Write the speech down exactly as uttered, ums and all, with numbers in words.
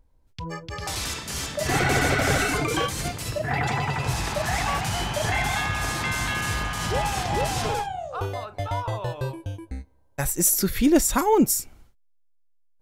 Das ist zu viele Sounds.